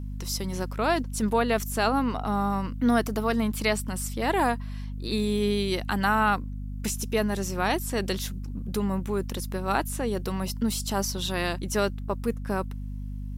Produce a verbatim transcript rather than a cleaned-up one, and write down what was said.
это все не закроет. Тем более в целом, э, ну, это довольно интересная сфера, и она постепенно развивается, и дальше, думаю, будет развиваться. Я думаю, ну, сейчас уже идет попытка